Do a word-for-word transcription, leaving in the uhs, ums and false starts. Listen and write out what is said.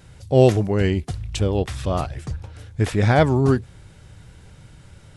all the way till five. If you have a re